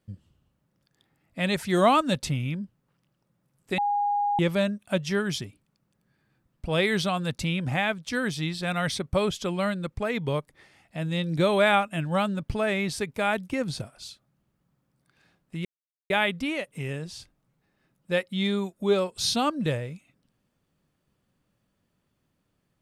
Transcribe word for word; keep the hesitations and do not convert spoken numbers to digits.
And if you're on the team, then you're given a jersey. Players on the team have jerseys and are supposed to learn the playbook and then go out and run the plays that God gives us. The idea is that you will someday